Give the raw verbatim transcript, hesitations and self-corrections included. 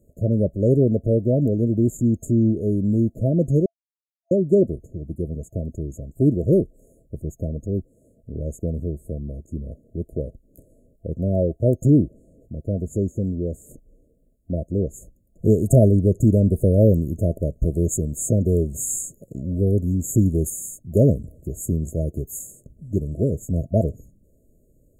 Coming up later in the program, we'll introduce you to a new commentator, Mary Gilbert, who will be giving us commentaries on food with her. The first commentary, we're also going to hear from uh, Gina Ritway. Right now, part two, my conversation with Matt Lewis. Italy with Tidam de Ferrer, and you talk about perverse incentives. Where do you see this going? It just seems like it's getting worse, not better.